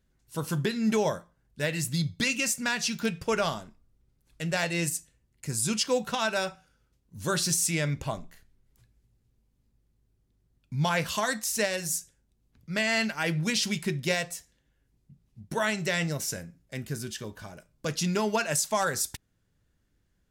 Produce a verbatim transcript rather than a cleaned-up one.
for Forbidden Door. That is the biggest match you could put on. And that is Kazuchika Okada versus C M Punk. My heart says, man, I wish we could get Bryan Danielson and Kazuchika Okada. But you know what? As far as